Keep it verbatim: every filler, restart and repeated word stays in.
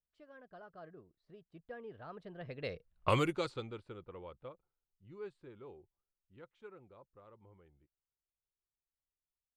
యక్షగాన కళాకారుడు శ్రీ చిట్టాణి రామచంద్ర హెగడే అమెరికా సందర్శన తర్వాత యుఎస్ఏలో యక్షరంగా ప్రారంభమైంది.